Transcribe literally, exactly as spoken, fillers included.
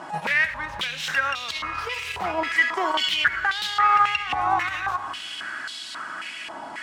very special. Just seem to do it fine.